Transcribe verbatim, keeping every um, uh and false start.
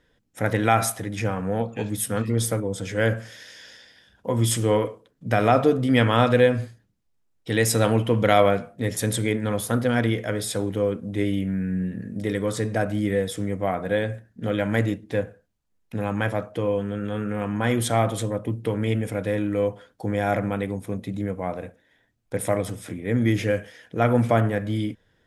fratellastri, diciamo, ho vissuto anche questa cosa, cioè ho vissuto dal lato di mia madre, che lei è stata molto brava, nel senso che nonostante magari avesse avuto dei, mh, delle cose da dire su mio padre, non le ha mai dette, non ha mai fatto, non, non- non ha mai usato soprattutto me e mio fratello come arma nei confronti di mio padre per farlo soffrire. Invece la compagna di